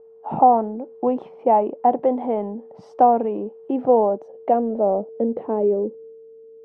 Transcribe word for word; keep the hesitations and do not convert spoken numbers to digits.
hon weithiau erbyn hyn stori i fod ganddo yn cael.